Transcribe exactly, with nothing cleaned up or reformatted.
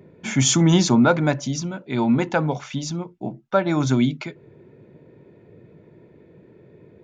fut soumise au magmatisme et au métamorphisme au Paléozoïque.